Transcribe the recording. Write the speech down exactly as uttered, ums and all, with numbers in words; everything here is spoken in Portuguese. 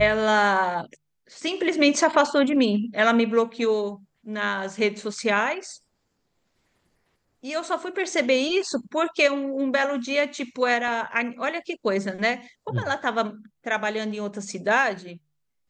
ela simplesmente se afastou de mim. Ela me bloqueou nas redes sociais. E eu só fui perceber isso porque um, um belo dia, tipo, era. a- Olha que coisa, né? Como ela estava trabalhando em outra cidade,